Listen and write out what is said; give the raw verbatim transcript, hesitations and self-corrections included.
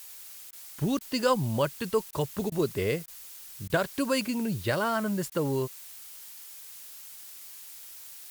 పూర్తిగా మట్టితో కప్పుకుపోతే డర్ట్ బైకింగ్ను ఎలా ఆనందిస్తావు?